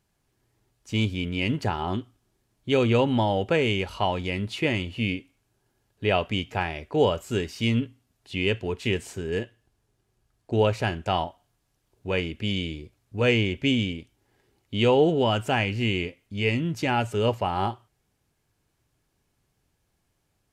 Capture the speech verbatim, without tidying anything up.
今已年长，又有某辈好言劝喻，料必改过自新，绝不至此。郭善道：未必，未必，有我在日，严加责罚。